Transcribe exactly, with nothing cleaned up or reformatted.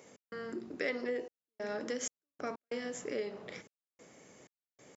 Mm, then uh, yeah, there's papayas and